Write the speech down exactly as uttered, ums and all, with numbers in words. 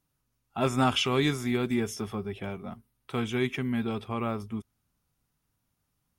از نقشه‌های زیادی استفاده کردم تا جایی که مدادها را از دوست